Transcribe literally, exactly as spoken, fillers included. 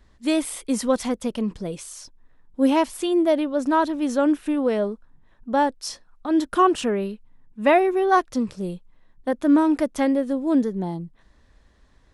This is what had taken place. We have seen that it was not of his own free will, but, on the contrary, very reluctantly, that the monk attended the wounded man.